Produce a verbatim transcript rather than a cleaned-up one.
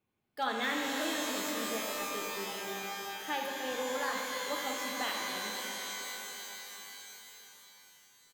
ก่อนหน้านี้ก็ยังเห็นชีวิตปกติดีใครจะไปรู้ล่ะว่าเขาคิดแบบนั้น